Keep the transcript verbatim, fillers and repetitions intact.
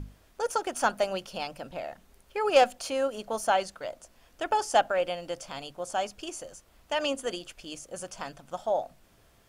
Let's look at something we can compare. Here we have two equal-sized grids. They're both separated into ten equal-sized pieces. That means that each piece is a tenth of the whole.